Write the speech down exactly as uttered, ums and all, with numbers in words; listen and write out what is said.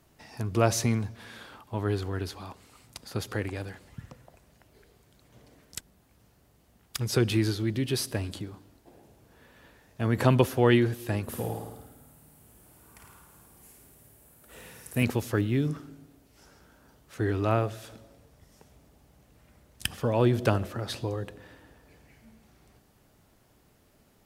and blessing over his word as well. So let's pray together. And so, Jesus, we do just thank you. And we come before you thankful. Thankful for you, for your love, for all you've done for us, Lord.